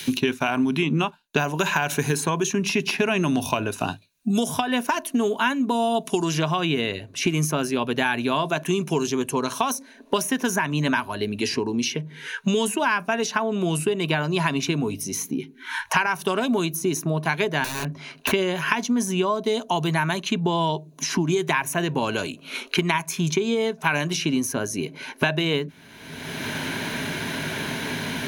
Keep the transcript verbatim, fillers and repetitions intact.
که فرمودین اینا در واقع حرف حسابشون چیه؟ چرا اینا مخالفن؟ مخالفت نوعاً با پروژه های شیرین سازی آب دریا و تو این پروژه به طور خاص با سه تا زمین مقاله میگه شروع میشه. موضوع اولش همون موضوع نگرانی همیشه محیط زیستیه. طرفدارای محیط زیست معتقدن که حجم زیاد آب نمکی با شوری درصد بالایی که نتیجه فرآیند شیرین سازیه و به